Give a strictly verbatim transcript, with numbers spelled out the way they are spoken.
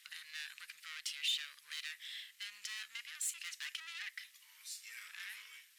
and uh, looking forward to your show later. And uh, maybe I'll see you guys back in New York. Awesome. Yeah, definitely. Right.